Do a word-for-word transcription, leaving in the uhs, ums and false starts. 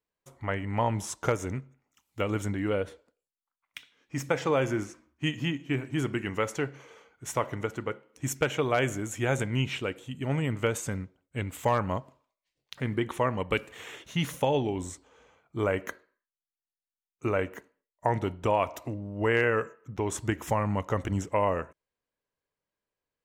my mom's cousin that lives in the U S. He specializes, he, he, he he's a big investor, a stock investor, but he specializes, he has a niche, like he only invests in, in pharma, in big pharma, but he follows like, like on the dot where those big pharma companies are.